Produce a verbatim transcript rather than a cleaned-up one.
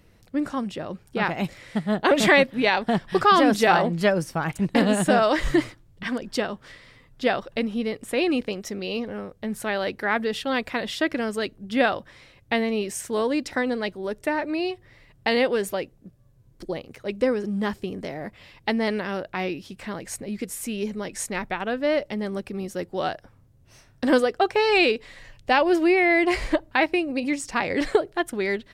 We can call him Joe. Yeah. Okay. I'm trying. Yeah. We'll call Joe's him Joe. Fine. Joe's fine. And so I'm like, Joe, Joe. And he didn't say anything to me. And so I like grabbed his shoulder and I kind of shook and I was like, Joe. And then he slowly turned and like looked at me and it was like blank. Like there was nothing there. And then I, I he kind of like, sna- you could see him like snap out of it and then look at me. He's like, what? And I was like, okay, that was weird. I think you're just tired. Like, that's weird.